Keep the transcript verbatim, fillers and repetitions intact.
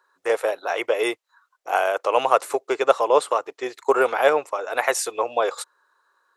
دافع اللعيبه ايه، آه طالما هتفك كده خلاص وهتبتدي تكر معاهم، فانا حاسس ان هم يخسروا.